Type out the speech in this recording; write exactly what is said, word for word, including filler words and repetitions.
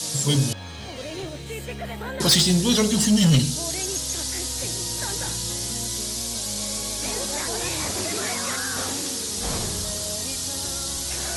Foi bom. Tô assistindo duas horas de um filme ruim.